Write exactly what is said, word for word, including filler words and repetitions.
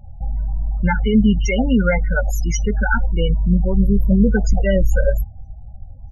Nachdem die Jamie Records die Stücke ablehnten, wurden sie von Liberty Bell veröffentlicht.